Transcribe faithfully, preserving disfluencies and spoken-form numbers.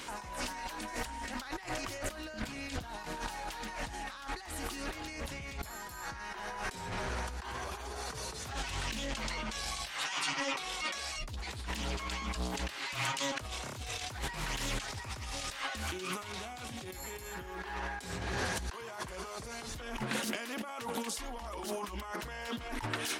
My neck is a lucky. I'm blessed if you really think. Anybody who see why all of my man,